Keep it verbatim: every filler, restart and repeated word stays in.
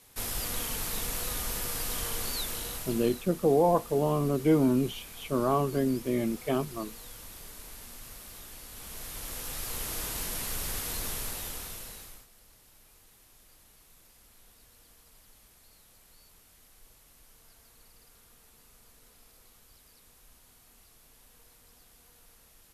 And they took a walk along the dunes surrounding the encampment.